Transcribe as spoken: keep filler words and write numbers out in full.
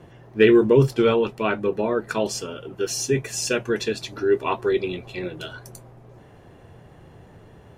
They were both developed by Babar Khalsa, the Sikh separatist group operating in Canada.